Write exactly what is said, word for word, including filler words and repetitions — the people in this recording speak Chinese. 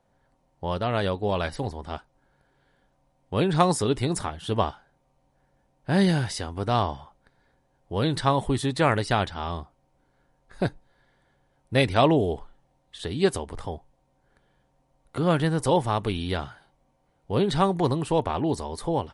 我当然要过来送送他。文昌死得挺惨是吧？哎呀，想不到文昌会是这样的下场。哼，那条路谁也走不透。个人的走法不一样，文昌不能说把路走错了，